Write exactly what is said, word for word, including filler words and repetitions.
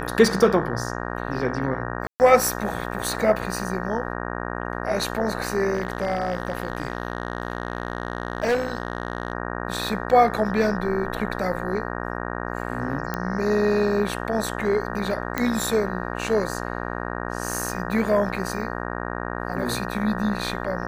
Qu'est-ce que toi t'en penses? Déjà, dis-moi. Moi, pour, pour ce cas précisément, euh, je pense que c'est que t'as, t'as fauté. Elle, je sais pas combien de trucs t'as avoué, mmh. mais je pense que déjà une seule chose, c'est dur à encaisser. Alors mmh. si tu lui dis, je sais pas moi,